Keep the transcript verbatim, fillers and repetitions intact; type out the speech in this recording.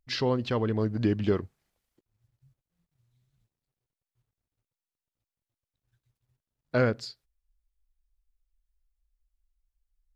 Şu olan iki havalimanıydı diyebiliyorum. Evet.